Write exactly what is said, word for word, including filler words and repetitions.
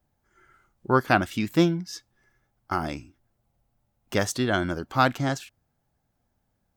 Work on a few things. I guested on another podcast.